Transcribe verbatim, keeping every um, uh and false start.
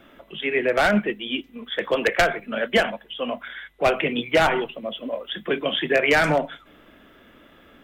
così rilevante di seconde case che noi abbiamo, che sono qualche migliaio, insomma, sono, se poi consideriamo